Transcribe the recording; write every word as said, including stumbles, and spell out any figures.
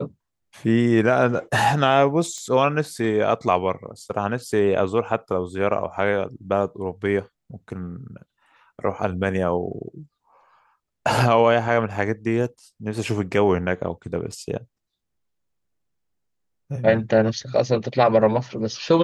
في لا لا، احنا بص، هو انا نفسي اطلع بره الصراحه، نفسي ازور حتى لو زياره او حاجه بلد اوروبيه. ممكن اروح المانيا او او اي حاجه من الحاجات ديت. نفسي اشوف الجو هناك او كده بس يعني. فاهمني. انت نفسك اصلا تطلع بره مصر بس شغل